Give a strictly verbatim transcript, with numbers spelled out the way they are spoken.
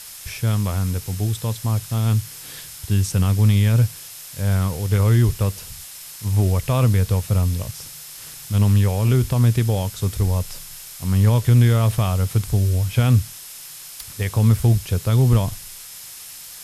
Vad händer på bostadsmarknaden? Priserna går ner. Eh, och det har ju gjort att vårt arbete har förändrats. Men om jag lutar mig tillbaka och tror att ja, men jag kunde göra affärer för två år sedan. Det kommer fortsätta gå bra.